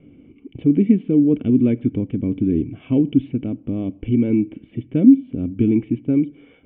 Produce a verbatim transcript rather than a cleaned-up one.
So this is uh, what I would like to talk about today, how to set up uh, payment systems, uh, billing systems